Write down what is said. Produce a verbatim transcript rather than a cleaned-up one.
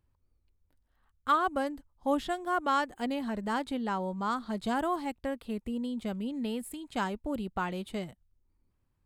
આ બંધ હોશંગાબાદ અને હરદા જિલ્લાઓમાં હજારો હેક્ટર ખેતીની જમીનને સિંચાઈ પૂરી પાડે છે.